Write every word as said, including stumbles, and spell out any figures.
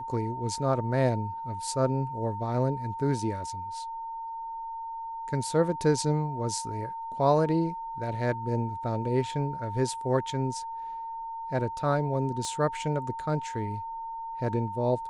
Berkeley was not a man of sudden or violent enthusiasms. Conservatism was the quality that had been the foundation of his fortunes at a time when the disruption of the country had involved